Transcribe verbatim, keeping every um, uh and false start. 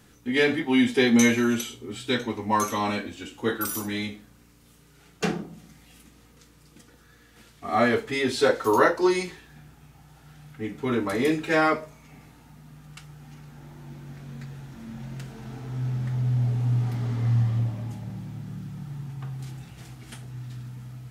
Again, people use tape measures. A stick with a mark on it is just quicker for me. My I F P is set correctly. I need to put in my end cap.